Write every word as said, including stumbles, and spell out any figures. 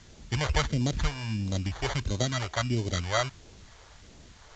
Hemos puesto en marcha un ambicioso programa de cambio gradual